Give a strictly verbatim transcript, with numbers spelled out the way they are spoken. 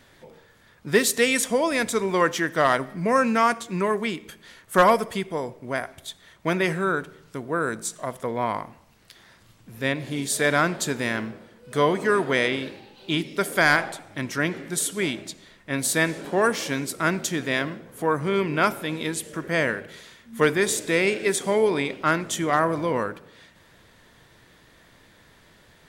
This day is holy unto the Lord your God. Mourn not nor weep. For all the people wept when they heard the words of the law. Then he said unto them, Go your way, eat the fat, and drink the sweet, and send portions unto them for whom nothing is prepared. For this day is holy unto our Lord.